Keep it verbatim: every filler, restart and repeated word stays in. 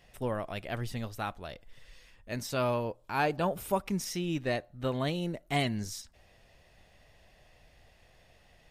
floor, like every single stoplight. And so I don't fucking see that the lane ends